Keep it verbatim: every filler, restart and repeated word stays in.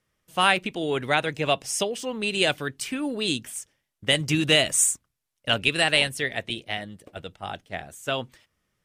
Five people would rather give up social media for two weeks than do this. And I'll give you that answer at the end of the podcast. So